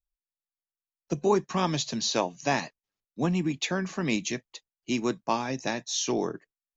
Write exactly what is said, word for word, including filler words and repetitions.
The boy promised himself that, when he returned from Egypt, he would buy that sword.